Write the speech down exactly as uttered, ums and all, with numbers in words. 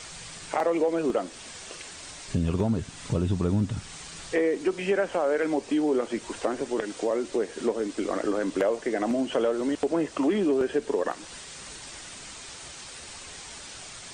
Harold Gómez Durán. Señor Gómez, ¿cuál es su pregunta? Eh, yo quisiera saber el motivo y las circunstancias por el cual pues los, emple los empleados que ganamos un salario mínimo somos excluidos de ese programa.